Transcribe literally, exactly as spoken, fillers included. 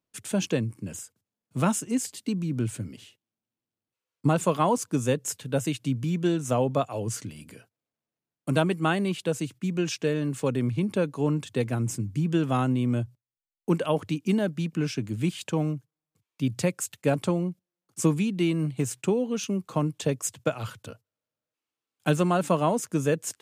Verständnis. Was ist die Bibel für mich? Mal vorausgesetzt, dass ich die Bibel sauber auslege. Und damit meine ich, dass ich Bibelstellen vor dem Hintergrund der ganzen Bibel wahrnehme und auch die innerbiblische Gewichtung, die Textgattung sowie den historischen Kontext beachte. Also mal vorausgesetzt,